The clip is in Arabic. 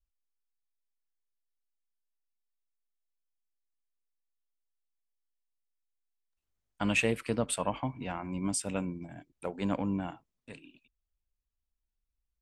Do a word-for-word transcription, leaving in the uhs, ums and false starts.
انا شايف كده بصراحة. يعني مثلا لو جينا قلنا